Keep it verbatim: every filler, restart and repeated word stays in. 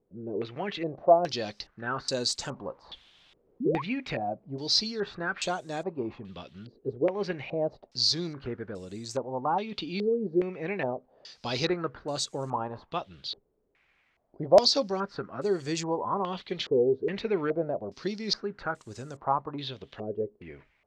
that was once in project now says templates. In the View tab, you will see your snapshot navigation buttons, as well as enhanced zoom capabilities that will allow you to easily zoom in and out by hitting the plus or minus buttons. We've also brought some other visual on-off controls into the ribbon that were previously tucked within the properties of the project view.